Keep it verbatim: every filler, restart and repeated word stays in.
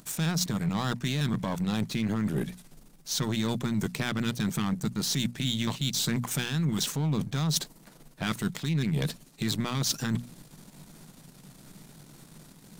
fast at an R P M above nineteen hundred. So he opened the cabinet and found that the C P U heatsink fan was full of dust. After cleaning it, his mouse and